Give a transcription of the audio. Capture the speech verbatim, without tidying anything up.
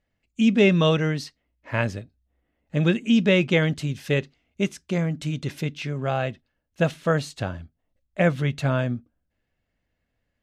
eBay Motors has it. And with eBay Guaranteed Fit, it's guaranteed to fit your ride the first time, every time.